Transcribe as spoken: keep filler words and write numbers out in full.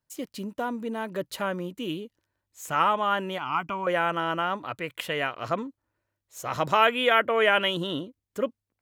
अस्य चिन्तां विना गच्छामीति सामान्यआटोयानानाम् अपेक्षया अहं सहभागिआटोयानैः तृप्तः अस्मि।